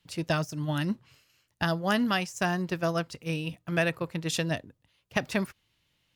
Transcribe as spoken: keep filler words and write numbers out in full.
two thousand one. Uh, one, my son developed a, a medical condition that kept him